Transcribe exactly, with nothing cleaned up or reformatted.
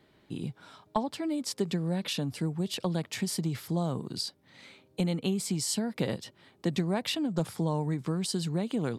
alternates the direction through which electricity flows. In an A C circuit, the direction of the flow reverses regularly.